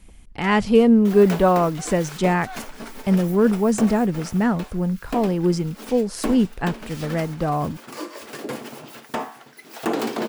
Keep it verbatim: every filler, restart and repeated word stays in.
"At him, good dog," says Jack, and the word wasn't out of his mouth when Collie was in full sweep after the red dog.